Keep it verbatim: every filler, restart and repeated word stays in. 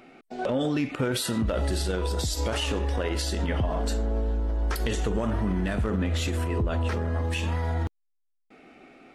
The only person that deserves a special place in your heart is the one who never makes you feel like you're an option.